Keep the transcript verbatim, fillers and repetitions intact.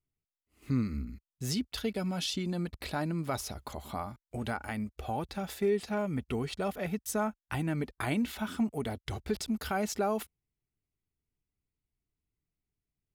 Hm, Siebträgermaschine mit kleinem Wasserkocher oder ein Portafilter mit Durchlauferhitzer, einer mit einfachem oder doppeltem Kreislauf?